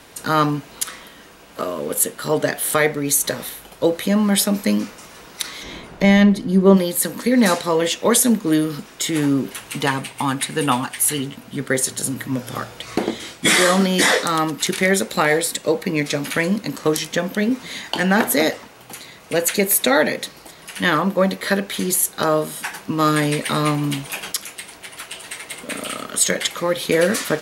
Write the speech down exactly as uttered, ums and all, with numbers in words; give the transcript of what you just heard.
um, oh, what's it called, that fibery stuff, opium or something. And you will need some clear nail polish or some glue to dab onto the knot so you, your bracelet doesn't come apart. You will need um, two pairs of pliers to open your jump ring and close your jump ring, and that's it. Let's get started. Now I'm going to cut a piece of my um, uh, stretch cord here. If I